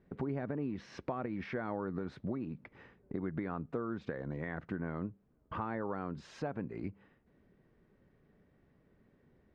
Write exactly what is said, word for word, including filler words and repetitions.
If we have any spotty shower this week, it would be on Thursday in the afternoon, high around seventy.